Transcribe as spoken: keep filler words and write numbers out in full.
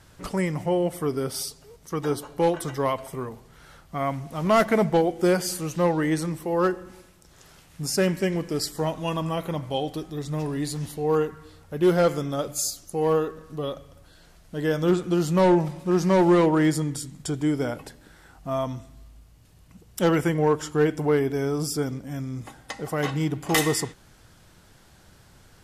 clean hole for this for this bolt to drop through. Um, I'm not going to bolt this. There's no reason for it. The same thing with this front one. I'm not going to bolt it. There's no reason for it. I do have the nuts for it, but again, there's there's no there's no real reason to, to do that. Um, everything works great the way it is, and and if I need to pull this apart.